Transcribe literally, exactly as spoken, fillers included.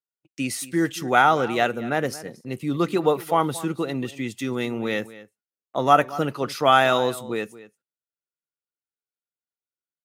the spirituality out of the medicine. And if you look at what pharmaceutical industry is doing with a lot of clinical trials, with